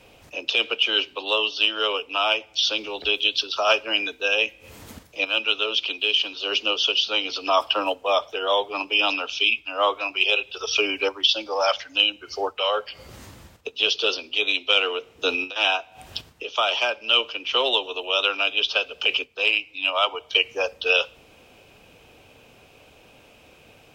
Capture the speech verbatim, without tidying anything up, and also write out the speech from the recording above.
and temperatures below zero at night, single digits is high during the day. And under those conditions, there's no such thing as a nocturnal buck. They're all going to be on their feet, and they're all going to be headed to the food every single afternoon before dark. It just doesn't get any better with, than that. If I had no control over the weather and I just had to pick a date, you know, I would pick that uh,